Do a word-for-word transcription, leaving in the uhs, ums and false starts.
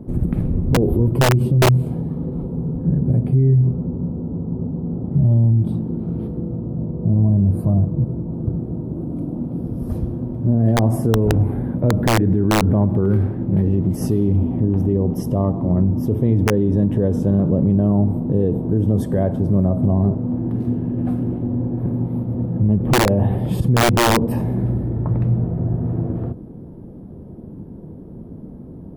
bolt location right back here, and another one in the front. And then I also upgraded the rear bumper, and as you can see, here's the old stock one. So if anybody's interested in it, let me know. It, there's no scratches, no nothing on it. And then put a Schmid bolt